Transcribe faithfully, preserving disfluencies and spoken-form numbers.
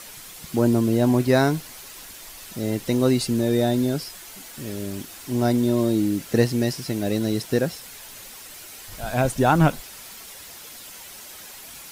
Bueno, me llamo Jan, eh, tengo diecinueve años, eh, un año y tres meses en Arena y Esteras. Ja, er heißt Jan, hat